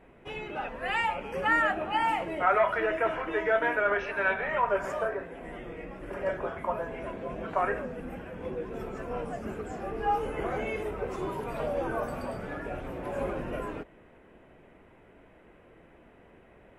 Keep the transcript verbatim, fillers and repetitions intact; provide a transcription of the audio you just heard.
Alors qu'il n'y a qu'à foutre les gamins dans la machine à laver, on a vu ça, il y a quoi qu'on a dit, vous parlez.